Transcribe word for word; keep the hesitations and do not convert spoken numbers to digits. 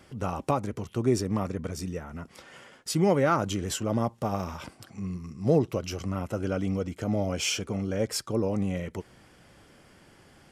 da padre portoghese e madre brasiliana. Si muove agile sulla mappa mh, molto aggiornata della lingua di Camões, con le ex colonie